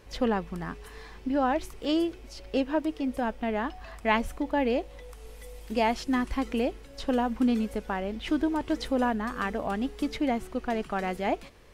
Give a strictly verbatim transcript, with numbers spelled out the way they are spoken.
ছোলা ভুনা। ভিউয়ার্স, এই এভাবে কিন্তু আপনারা রাইস কুকারে গ্যাস না থাকলে ছোলা ভুনে নিতে পারেন। শুধুমাত্র ছোলা না, আরও অনেক কিছুই রাইস কুকারে করা যায়।